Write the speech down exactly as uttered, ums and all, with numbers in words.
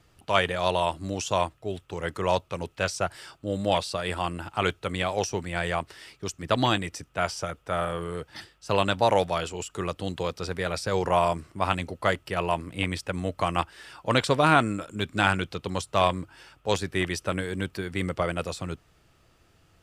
taideala, musa, kulttuuri on kyllä ottanut tässä muun muassa ihan älyttömiä osumia ja just mitä mainitsit tässä, että sellainen varovaisuus kyllä tuntuu, että se vielä seuraa vähän niin kuin kaikkialla ihmisten mukana. Onneksi on vähän nyt nähnyt tuommoista positiivista, nyt viime päivinä tässä on nyt